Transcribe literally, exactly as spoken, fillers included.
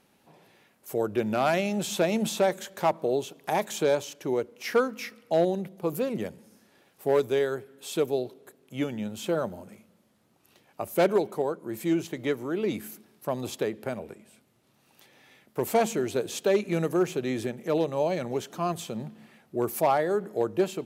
for denying same-sex couples access to a church-owned pavilion for their civil union ceremony. A federal court refused to give relief from the state penalties. Professors at state universities in Illinois and Wisconsin were fired or disciplined